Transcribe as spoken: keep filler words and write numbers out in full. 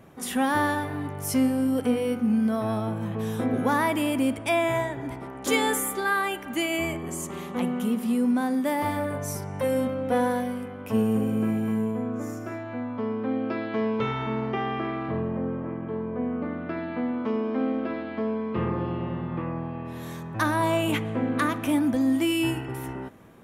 Try to ignore. Why did it end just like this? I give you my last goodbye kiss. I, I can't believe